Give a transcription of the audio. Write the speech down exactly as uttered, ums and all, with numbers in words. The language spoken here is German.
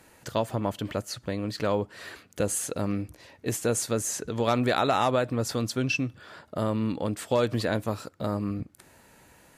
drauf haben, auf den Platz zu bringen. Und ich glaube, das ähm, ist das, was woran wir alle arbeiten, was wir uns wünschen. Ähm, und freut mich einfach, ähm,